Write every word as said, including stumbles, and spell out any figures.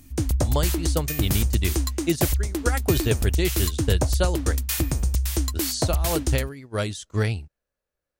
might be something you need to do. It's a prerequisite for dishes that celebrate the solitary rice grain.